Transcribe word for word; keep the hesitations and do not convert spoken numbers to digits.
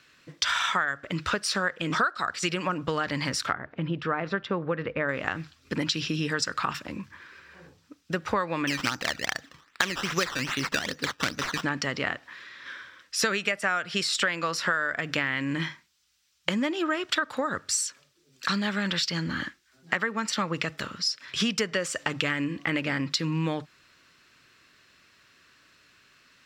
tarp and puts her in her car because he didn't want blood in his car. And he drives her to a wooded area, but then she he hears her coughing. The poor woman is not dead yet. I mean, she's wishing she's dead at this point, but she's not dead yet. So he gets out, he strangles her again, and then he raped her corpse. I'll never understand that. Every once in a while we get those. He did this again and again to multiple